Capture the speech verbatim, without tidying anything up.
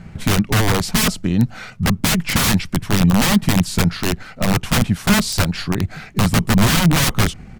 and always has been, the big change between the nineteenth century and the twenty-first century is that the mine workers